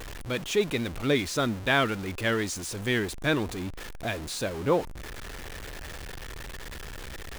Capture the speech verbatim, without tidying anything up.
but shaking the police undoubtedly carries the severest penalty, and so it ought.